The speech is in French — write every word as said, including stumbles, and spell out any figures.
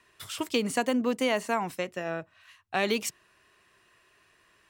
Je trouve qu'il y a une certaine beauté à ça, en fait. Euh, à l'ex-